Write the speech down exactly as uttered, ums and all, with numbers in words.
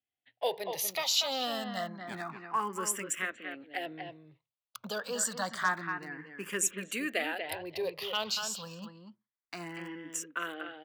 open discussion and, you know, all of those things happening. Um, there is a dichotomy there because we do that and we do it consciously and uh,